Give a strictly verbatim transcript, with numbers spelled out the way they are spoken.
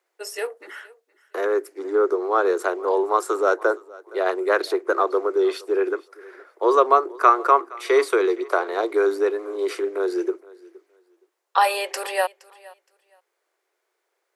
Yok mu? Evet biliyordum var ya, sen de olmazsa zaten yani gerçekten adamı değiştirirdim. O zaman kankam şey söyle bir tane ya, gözlerinin yeşilini özledim. Ay dur ya.